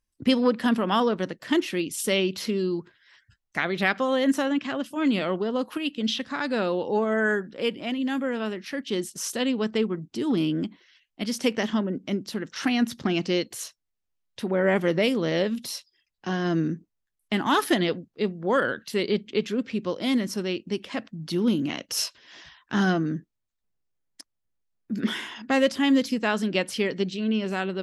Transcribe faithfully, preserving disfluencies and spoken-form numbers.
people would come from all over the country, say to Calvary Chapel in Southern California or Willow Creek in Chicago or in any number of other churches, study what they were doing and just take that home and, and sort of transplant it to wherever they lived. Um, and often it it worked. It, it, it drew people in. And so they they kept doing it. Um, by the time the two thousand gets here, the genie is out of the